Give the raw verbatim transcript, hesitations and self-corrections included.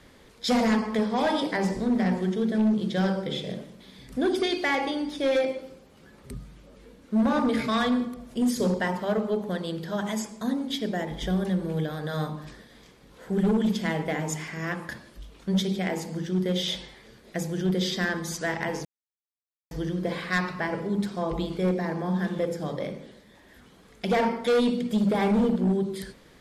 جرقه هایی از اون در وجودمون ایجاد بشه. نکته بعد این که ما میخوایم این صحبت ها رو بکنیم تا از آنچه بر جان مولانا حلول کرده از حق، اونچه که از وجودش از وجود شمس و از وجود حق بر او تابیده بر ما هم بتابه. اگر غیب دیدنی بود